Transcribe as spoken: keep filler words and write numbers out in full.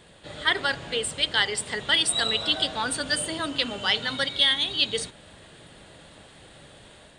her work place पे कार्यस्थल पर इस कमेटी के कौन सदस्य हैं, उनके मोबाइल नंबर क्या हैं, ये डिस्प्ले